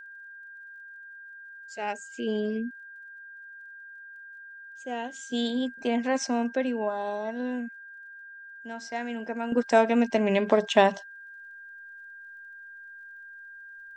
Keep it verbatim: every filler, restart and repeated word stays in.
O sea, sí, o sea, sí, tienes razón, pero igual, no sé, a mí nunca me han gustado que me terminen por chat.